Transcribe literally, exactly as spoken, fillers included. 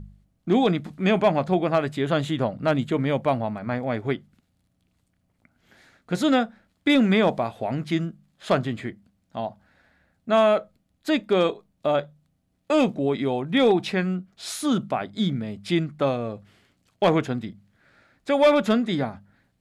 如果你没有办法透过它的结算系统，那你就没有办法买卖外汇。可是呢，并没有把黄金算进去。哦，那这个呃，俄国有六千四百亿美金的外汇存底，这外汇存底啊，